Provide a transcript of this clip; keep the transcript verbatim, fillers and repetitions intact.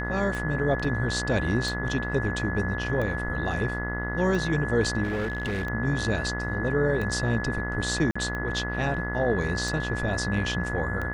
Far from interrupting her studies, which had hitherto been the joy of her life, Laura's university work gave new zest to the literary and scientific pursuits which had always such a fascination for her.